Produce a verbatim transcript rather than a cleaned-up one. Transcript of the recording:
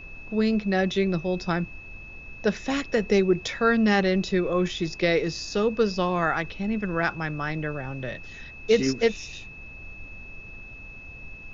wink, nudging the whole time. The fact that they would turn that into, oh, she's gay, is so bizarre. I can't even wrap my mind around it. It's she, it's.